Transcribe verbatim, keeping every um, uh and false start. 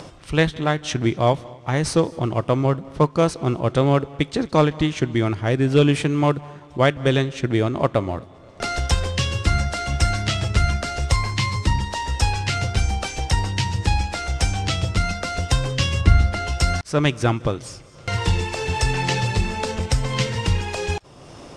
Flash light should be off. I S O on auto mode. Focus on auto mode. Picture quality should be on high resolution mode. White balance should be on auto mode. Some examples.